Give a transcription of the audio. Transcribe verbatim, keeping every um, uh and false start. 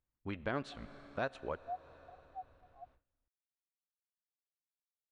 We'd bounce him, that's what.